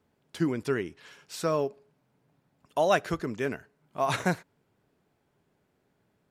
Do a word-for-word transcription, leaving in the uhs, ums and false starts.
two and three. So all I cook them dinner. Uh,